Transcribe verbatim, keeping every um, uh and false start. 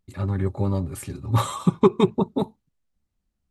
あの旅行なんですけれども。